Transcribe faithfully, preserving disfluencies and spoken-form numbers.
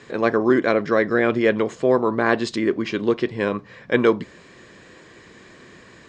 and like a root out of dry ground. He had no form or majesty that we should look at him, and no